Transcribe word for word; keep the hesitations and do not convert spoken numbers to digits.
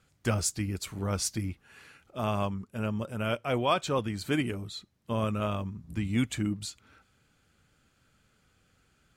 dusty, it's rusty. Um, and I'm, and I, I watch all these videos on um, the YouTubes.